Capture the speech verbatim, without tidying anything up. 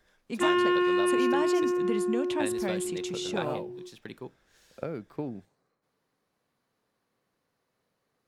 Exactly. The so imagine system. There is no transparency to show. In, which is pretty cool. Oh, cool.